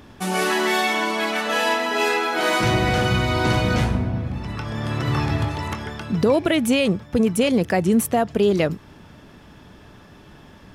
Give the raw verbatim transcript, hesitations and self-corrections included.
Добрый день! Понедельник, одиннадцатое апреля.